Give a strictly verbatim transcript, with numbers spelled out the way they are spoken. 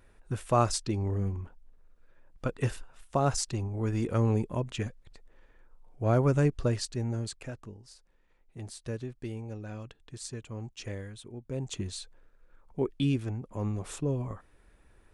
the fasting room. But if fasting were the only object, why were they placed in those kettles, instead of being allowed to sit on chairs or benches, or even on the floor?